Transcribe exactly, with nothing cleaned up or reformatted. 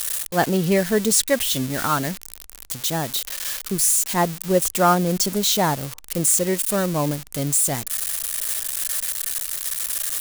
Let me hear her description, Your Honor. The judge, who had withdrawn into the shadow, considered for a moment, then said,